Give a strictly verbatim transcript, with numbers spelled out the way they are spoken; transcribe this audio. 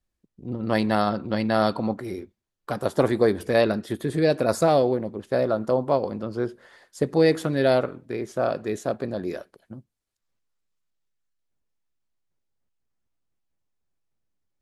No, no hay nada, no hay nada como que catastrófico y usted adelante. Si usted se hubiera atrasado, bueno, pero usted ha adelantado un pago, entonces se puede exonerar de esa, de esa penalidad, pues, ¿no?